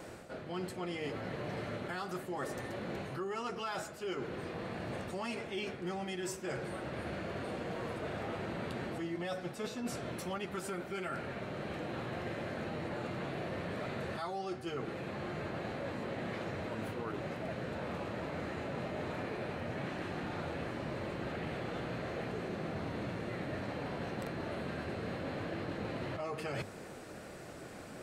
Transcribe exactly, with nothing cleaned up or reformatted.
one twenty-eight. Pounds of force. Gorilla Glass two. zero point eight millimeters thick. For you mathematicians, twenty percent thinner. How will it do? one forty. Okay.